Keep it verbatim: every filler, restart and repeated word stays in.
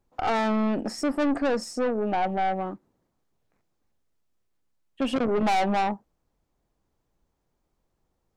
嗯，斯芬克斯无毛猫吗？就是无毛猫。